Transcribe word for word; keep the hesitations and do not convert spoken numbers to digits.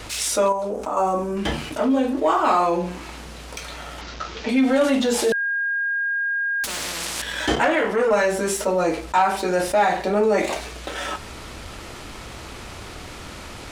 So um, I'm like, wow, he really just. I didn't realize this till like after the fact, and I'm like,